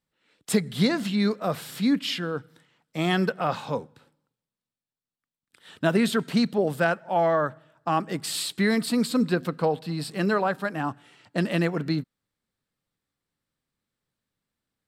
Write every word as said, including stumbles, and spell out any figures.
to give you a future and a hope. Now, these are people that are um, experiencing some difficulties in their life right now, and, and it would be